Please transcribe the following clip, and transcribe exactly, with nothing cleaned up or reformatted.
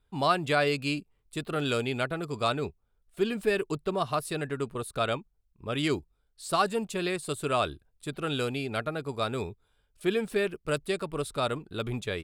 మాన్ జాయేగి చిత్రంలోని నటనకు గాను ఫిలింఫేర్ ఉత్తమ హాస్యనటుడు పురస్కారం మరియు సాజన్ చలే ససురాల్ చిత్రంలోని నటనకు గాను ఫిలింఫేర్ ప్రత్యేక పురస్కారం లభించాయి.